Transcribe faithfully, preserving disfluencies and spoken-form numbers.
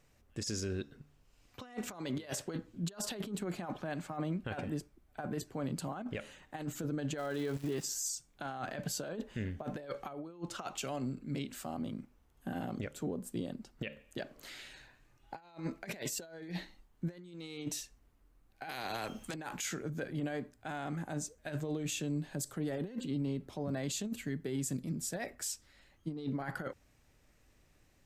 This is a... Plant farming, yes. We're just taking into account plant farming okay. at this at this point in time. Yep. And for the majority of this uh, episode. Mm. But there, I will touch on meat farming um, yep. towards the end. Yeah. Yeah. Um, okay, so then you need uh, the natural, the, you know, um, as evolution has created, you need pollination through bees and insects. You need micro